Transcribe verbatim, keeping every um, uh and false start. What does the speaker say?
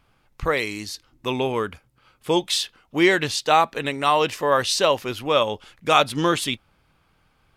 Praise the Lord. Folks, we are to stop and acknowledge for ourselves as well God's mercy.